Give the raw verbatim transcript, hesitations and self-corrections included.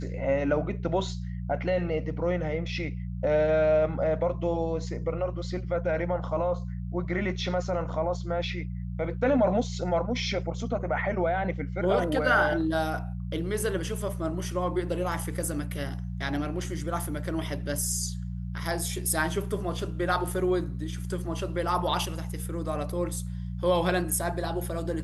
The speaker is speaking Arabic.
آه، لو جيت تبص هتلاقي ان دي بروين هيمشي. آم، آه، برضو س- برناردو سيلفا تقريبا خلاص، وجريليتش مثلا خلاص ماشي. فبالتالي مرموش مرموش فرصته هتبقى حلوه يعني في الفرقه وغير و... كده ال- الميزه اللي بشوفها في مرموش ان هو بيقدر يلعب في كذا مكان، يعني مرموش مش بيلعب في مكان واحد بس. حاسس يعني شفته في ماتشات بيلعبوا فيرود، شفته في ماتشات بيلعبوا عشرة تحت الفيرود على طول. هو وهالاند ساعات بيلعبوا فراوده